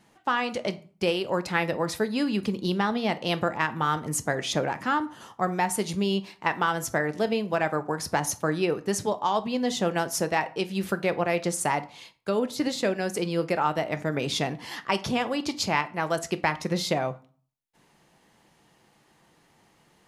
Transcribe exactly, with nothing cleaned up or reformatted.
Find a day or time that works for you. You can email me at amber at mom inspired show dot com or message me at Mom Inspired Living, whatever works best for you. This will all be in the show notes so that if you forget what I just said, go to the show notes and you'll get all that information. I can't wait to chat. Now let's get back to the show.